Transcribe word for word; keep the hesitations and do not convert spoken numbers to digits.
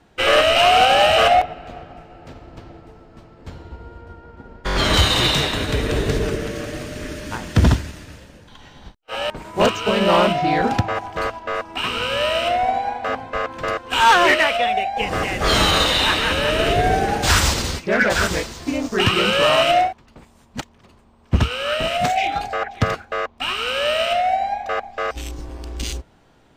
What's going on here? Oh, you're not going to get that! Daredevil mixed the ingredients wrong.